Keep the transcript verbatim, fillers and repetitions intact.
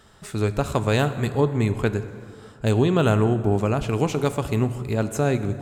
וזו הייתה חוויה מאוד מיוחדת. האירועים הללו בהובלה של ראש אגף החינוך אייל צייג